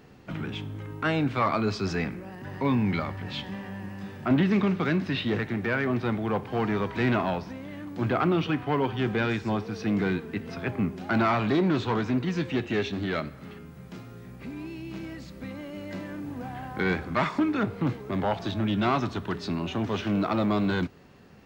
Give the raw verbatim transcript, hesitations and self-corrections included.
Einfach alles zu sehen. Unglaublich. An diesen Konferenztisch hier heckeln Barry und sein Bruder Paul ihre Pläne aus. Unter anderem schrieb Paul auch hier Barrys neueste Single It's Written. Eine Art lebendes Hobby sind diese vier Tierchen hier. Äh, Wachhunde? Hm, man braucht sich nur die Nase zu putzen und schon verschwinden alle Mann... Äh